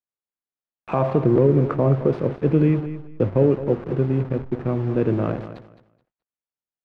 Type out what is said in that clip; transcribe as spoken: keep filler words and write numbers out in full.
After the Roman conquest of Italy, the whole of Italy had become Latinized.